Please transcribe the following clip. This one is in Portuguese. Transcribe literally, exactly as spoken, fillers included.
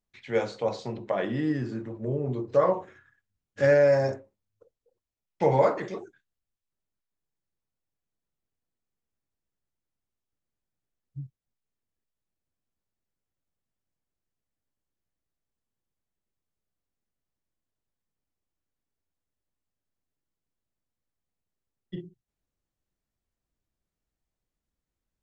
que tiver a situação do país e do mundo e tal. É, pode, claro.